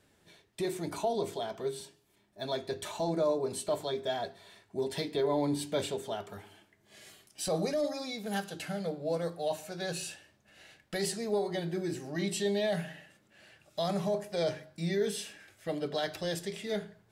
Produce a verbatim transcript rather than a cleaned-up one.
Different color flappers, and like the Toto and stuff like that, will take their own special flapper. So we don't really even have to turn the water off for this. Basically what we're going to do is reach in there, unhook the ears from the black plastic here,